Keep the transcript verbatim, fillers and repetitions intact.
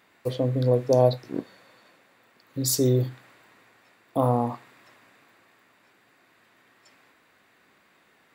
or something like that. You see uh,